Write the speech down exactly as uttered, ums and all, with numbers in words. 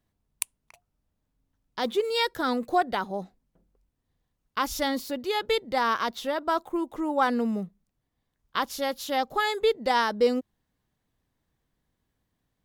Adwinneɛ kanko da hɔ. Ahyɛnsodeɛ bi da atwerɛba kurukuruwa no mu. Akyerɛkyerɛkwan bi da benkum.